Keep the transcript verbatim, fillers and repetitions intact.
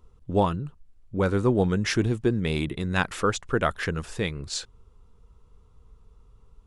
one. Whether the woman should have been made in that first production of things.